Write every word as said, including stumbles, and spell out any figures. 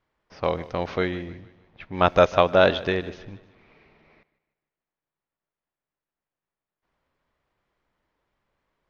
Só, então foi tipo matar a saudade dele, assim.